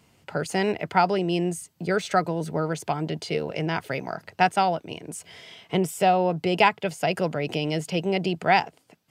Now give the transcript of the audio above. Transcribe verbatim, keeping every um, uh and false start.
person. It probably means your struggles were responded to in that framework. That's all it means. And so a big act of cycle breaking is taking a deep breath,